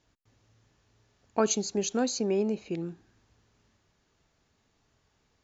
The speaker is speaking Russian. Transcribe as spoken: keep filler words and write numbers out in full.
очень смешной семейный фильм